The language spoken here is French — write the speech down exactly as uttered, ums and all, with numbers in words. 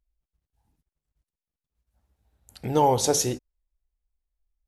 Non, ça c'est